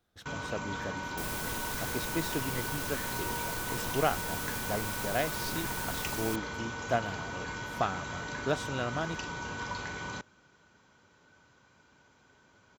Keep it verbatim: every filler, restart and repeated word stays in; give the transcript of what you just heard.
Responsabilità diffusa, ma che spesso viene disattesa, oscurata da interessi, ascolti, danaro, fama. Lasciano nelle mani